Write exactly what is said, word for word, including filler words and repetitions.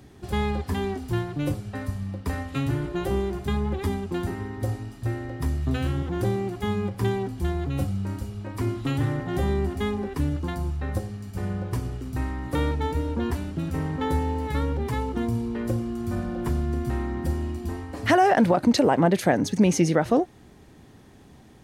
Hello and welcome to Like-Minded Friends with me, Susie Ruffle.